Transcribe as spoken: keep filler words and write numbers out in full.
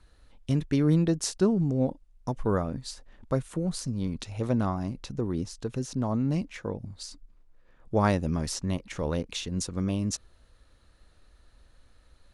and be rendered still more operose by forcing you to have an eye to the rest of his non-naturals. Why are the most natural actions of a man's